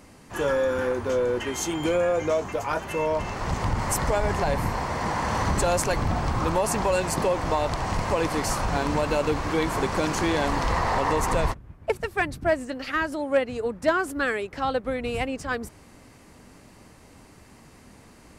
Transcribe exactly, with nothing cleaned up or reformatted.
The, the, the singer, not the actor. It's private life. Just like the most important is talk about politics and what they're doing for the country and all those stuff. If the French president has already or does marry Carla Bruni anytime